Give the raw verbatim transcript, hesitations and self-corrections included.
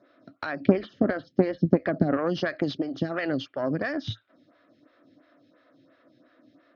Aquells forasters de Catarroja que es menjaven els pobres?